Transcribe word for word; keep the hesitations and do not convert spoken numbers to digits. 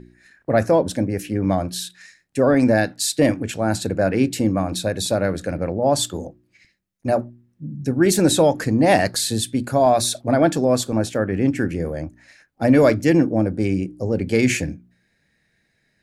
what I thought was going to be a few months. During that stint, which lasted about eighteen months, I decided I was going to go to law school. Now, the reason this all connects is because when I went to law school and I started interviewing, I knew I didn't want to be a litigation